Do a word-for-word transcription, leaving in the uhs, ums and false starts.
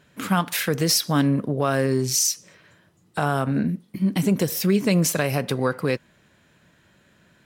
prompt for this one was, um, I think the three things that I had to work with.